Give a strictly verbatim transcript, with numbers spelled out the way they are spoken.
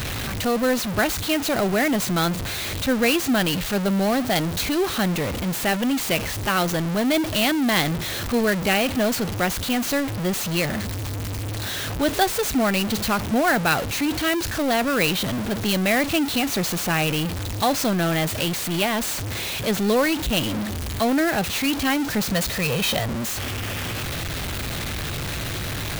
October's Breast Cancer Awareness Month to raise money for the more than two hundred seventy-six thousand women and men who were diagnosed with breast cancer this year. With us this morning to talk more about TreeTime's collaboration with the American Cancer Society, also known as A C S, is Lori Kane, owner of TreeTime Christmas Creations.